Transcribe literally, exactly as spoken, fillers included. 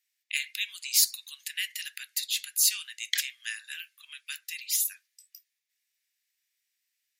È il primo disco contenente la partecipazione di Tim Mallett come batterista.